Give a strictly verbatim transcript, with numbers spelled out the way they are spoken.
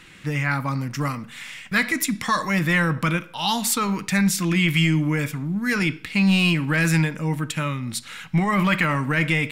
they have on their drum. That gets you partway there, but it also tends to leave you with really pingy, resonant overtones, more of like a reggae